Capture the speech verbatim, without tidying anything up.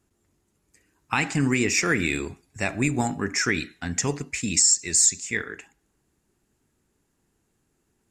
I can reassure you that we won't retreat until the peace is secured.